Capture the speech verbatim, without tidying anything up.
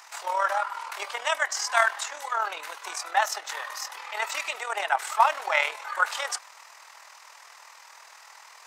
Florida, you can never start too early with these messages. And if you can do it in a fun way where kids